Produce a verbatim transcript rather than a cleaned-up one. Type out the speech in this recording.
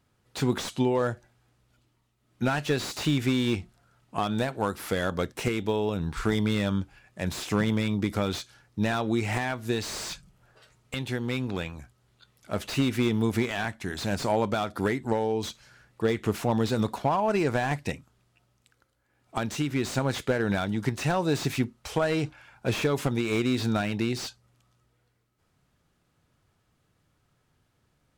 to explore not just T V on network fare, but cable and premium and streaming, because now we have this intermingling of T V and movie actors, and it's all about great roles, great performers, and the quality of acting on T V is so much better now. And you can tell this if you play a show from the eighties and nineties.